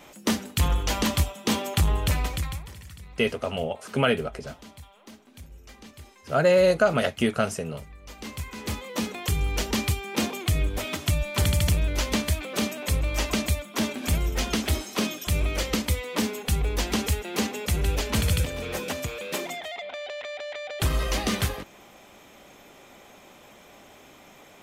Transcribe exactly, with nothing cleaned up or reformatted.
定とかも含まれるわけじゃん。あれがまあ野球観戦の